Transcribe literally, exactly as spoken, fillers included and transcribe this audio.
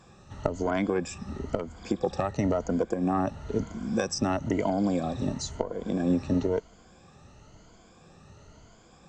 of language of people talking about them, but they're not, it, that's not the only audience for it. You know, you can do it